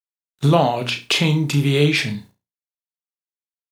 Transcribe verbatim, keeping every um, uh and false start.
large chain deviation.